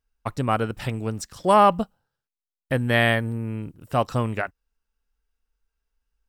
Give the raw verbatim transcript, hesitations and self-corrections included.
knocked him out of the Penguins club, and then Falcone got